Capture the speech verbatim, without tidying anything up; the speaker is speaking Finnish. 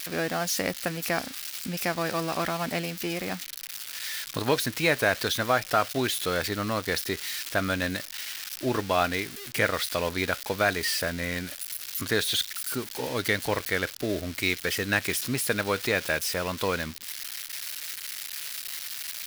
arvioidaan se, että mikä, mikä voi olla oravan elinpiiriä. Mutta voiko ne tietää, että jos ne vaihtaa puistoa ja siinä on oikeasti tämmöinen urbaani kerrostaloviidakko välissä, niin tietysti jos oikein korkealle puuhun kiipeisi ja näkisi, mistä ne voi tietää, että siellä on toinen?